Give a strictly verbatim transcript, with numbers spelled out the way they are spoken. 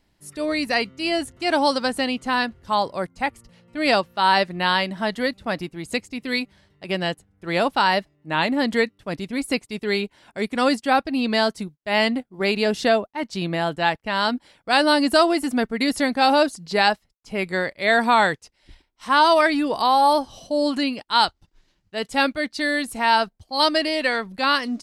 stories, ideas, get a hold of us anytime. Call or text three oh five, nine hundred, twenty-three sixty-three. Again, that's three oh five, nine hundred, twenty-three sixty-three. Or you can always drop an email to bend radio show at gmail dot com. Right along, as always, is my producer and co-host, Jeff Tigger Earhart. How are you all holding up? The temperatures have plummeted or gotten